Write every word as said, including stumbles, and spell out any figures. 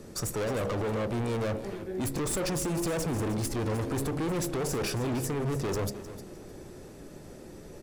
Состояние алкогольного опьянения. Из трёхсот шестидесяти восьми зарегистрированных преступлений сто совершены лицами в нетрезвом